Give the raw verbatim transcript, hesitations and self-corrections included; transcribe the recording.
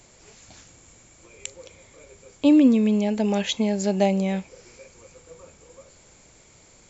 имени меня домашнее задание